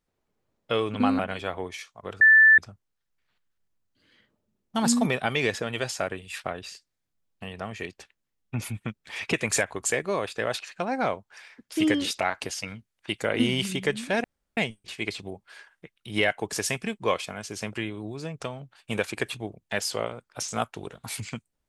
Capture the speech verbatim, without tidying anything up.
Ou numa Hum, laranja roxo. Agora eu tô... Não, mas hum. combina. Amiga, esse é o aniversário, a gente faz. A gente dá um jeito. Que tem que ser a cor que você gosta. Eu acho que fica legal. Fica Sim. destaque, assim. Fica, e fica Uhum. diferente. Fica tipo. E é a cor que você sempre gosta, né? Você sempre usa, então ainda fica tipo. É sua assinatura.